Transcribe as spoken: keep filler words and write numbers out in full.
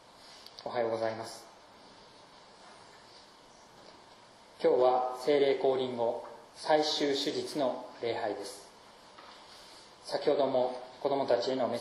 おはようございます。今日は聖霊降臨後最終手術の礼拝です。先ほども子どもたちへのメッ